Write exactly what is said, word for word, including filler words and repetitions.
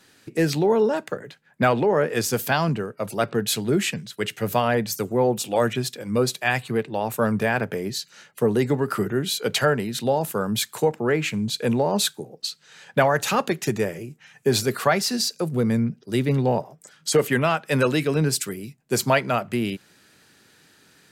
is Laura Leopard. Now, Laura is the founder of Leopard Solutions, which provides the world's largest and most accurate law firm database for legal recruiters, attorneys, law firms, corporations, and law schools. Now, our topic today is the crisis of women leaving law. So if you're not in the legal industry, this might not be